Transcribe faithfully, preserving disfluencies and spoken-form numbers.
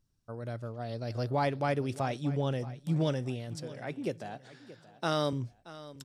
or whatever, right? Like, like why, why do we fight? You wanted, you wanted the answer there. I can get that. Um,